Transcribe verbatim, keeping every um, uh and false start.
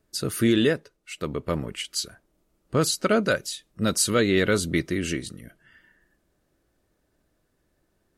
Софи лет, чтобы помучиться, пострадать над своей разбитой жизнью.